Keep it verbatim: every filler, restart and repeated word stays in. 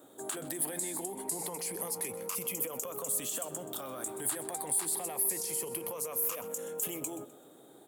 Club des vrais négros, longtemps que je suis inscrit. Si tu ne viens pas quand c'est charbon, travail. Ne viens pas quand ce sera la fête, je suis sur deux trois affaires. Flingo.